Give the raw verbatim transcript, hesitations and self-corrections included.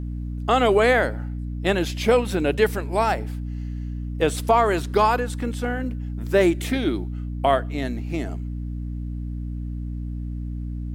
unaware and has chosen a different life, as far as God is concerned, they too are in him.